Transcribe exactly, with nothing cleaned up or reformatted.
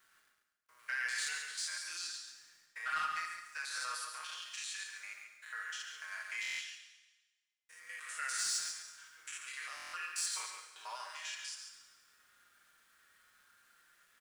various circumstances, and not making themselves much interested in the encouraged navigation. They may prefer a system which would be allowed in scope of long issues.